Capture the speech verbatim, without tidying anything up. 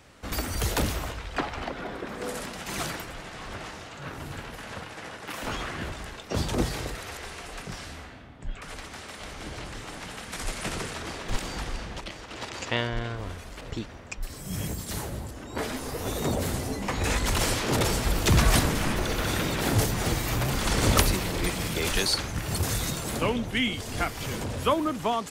Peek. Zone B captured. Zone advance.